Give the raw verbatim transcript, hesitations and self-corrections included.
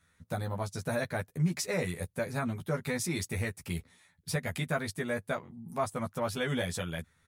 Niin mä vastasin tähän eka, että miksi ei? Että sehän on törkeän siisti hetki sekä kitaristille että vastaanottavaiselle yleisölle.